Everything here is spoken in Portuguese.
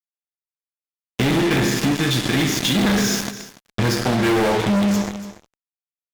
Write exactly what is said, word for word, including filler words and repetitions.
Ele precisa de três dias? Respondeu o alquimista.